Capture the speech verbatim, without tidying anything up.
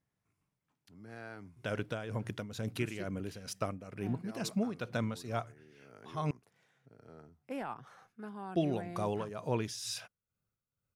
Me, täydytään johonkin tämmöiseen kirjaimelliseen standardiin, mutta mitäs muita tämmöisiä hang- pullonkauloja olisi